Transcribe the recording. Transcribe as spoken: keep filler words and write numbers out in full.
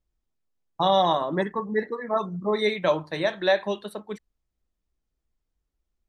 हाँ, मेरे को मेरे को भी ब्रो यही डाउट था यार, ब्लैक होल तो सब कुछ।